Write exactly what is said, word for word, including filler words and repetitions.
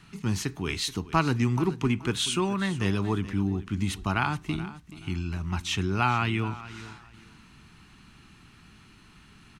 è questo, parla di un gruppo di persone dai lavori più, più disparati, il macellaio,